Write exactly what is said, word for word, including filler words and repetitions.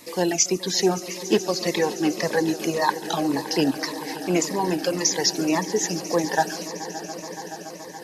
de la institución y posteriormente remitida a una clínica. En este momento nuestra estudiante se encuentra